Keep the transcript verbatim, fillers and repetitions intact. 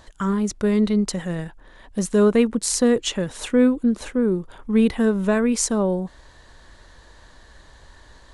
Eyes burned into her, as though they would search her through and through, read her very soul.